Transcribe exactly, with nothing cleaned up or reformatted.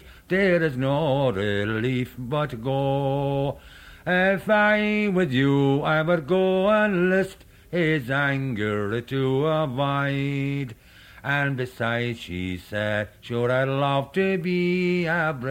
there is no relief but go. If I with you I would go and list his anger to avoid. And besides, she said, sure I'd love to be a